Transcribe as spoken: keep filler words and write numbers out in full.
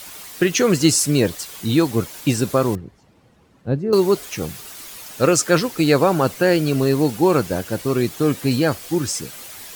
Причем здесь смерть, йогурт и запорожец? А дело вот в чем. Расскажу-ка я вам о тайне моего города, о которой только я в курсе,